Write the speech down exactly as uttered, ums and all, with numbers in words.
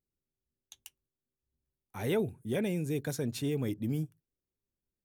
A yau yanayin zai kasance mai ɗumi.